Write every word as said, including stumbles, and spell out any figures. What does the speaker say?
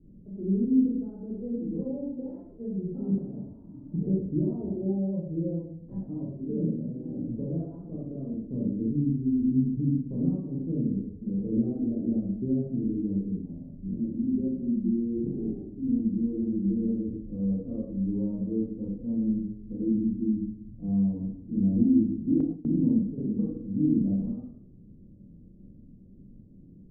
Leave the carpet and go back in the town. Y'all wore him out. So that I thought that was funny because he, he, he he's a phenomenal singer. Yeah. So y'all y'all y'all definitely worked him hard. Yeah. We, we definitely did. He enjoyed every bit of it. Uh, shout out to Gerard Brooks, that family, the A B C. Um, you know, he was he, he wanted to take a break, and he was like,